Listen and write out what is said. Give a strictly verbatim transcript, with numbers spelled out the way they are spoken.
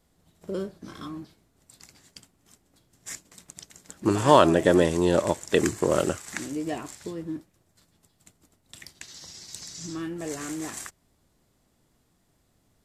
เออมาเอามันห่อนนะแกแม่เงือออกเต็มหัวนะเดี๋ยวเอาปุ้ยมันบลามละ